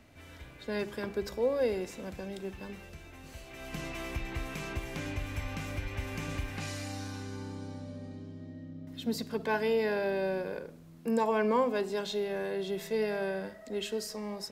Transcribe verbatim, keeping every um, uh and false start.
J'en avais pris un peu trop et ça m'a permis de le perdre. Je me suis préparée euh, normalement, on va dire. J'ai euh, j'ai fait euh, les choses sans, sans